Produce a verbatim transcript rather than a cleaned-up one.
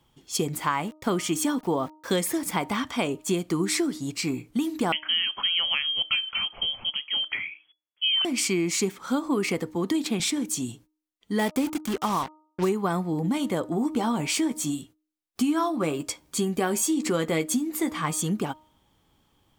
选材、透视效果和色彩搭配皆独树一帜，令表但是是呵护者的不对称设计。La Date Dior 委婉妩媚的无表耳设计 ，Dior Weight 精雕细琢的金字塔形表。